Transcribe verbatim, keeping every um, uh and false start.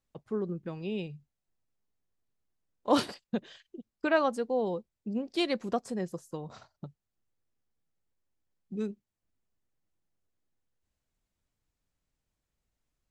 아폴로 눈병이. 어, 그래가지고 눈길이 부딪힌 애 있었어. 눈,